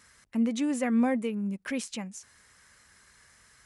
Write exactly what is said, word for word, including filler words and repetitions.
and the Jews are murdering the Christians.